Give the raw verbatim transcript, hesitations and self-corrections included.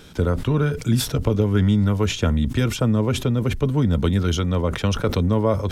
literatury listopadowymi nowościami. Pierwsza nowość to nowość podwójna, bo nie dość, że nowa książka, to nowa